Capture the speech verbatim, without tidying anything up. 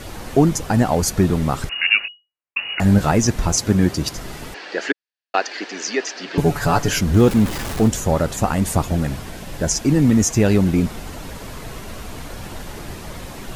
und eine Ausbildung macht, einen Reisepass benötigt. Der Flüchtlingsrat kritisiert die bürokratischen Hürden und fordert Vereinfachungen. Das Innenministerium lehnt